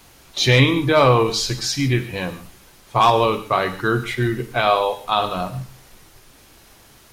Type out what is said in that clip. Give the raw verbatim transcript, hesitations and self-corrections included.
Jane Doe succeeded him, followed by Gertrude L. Anna.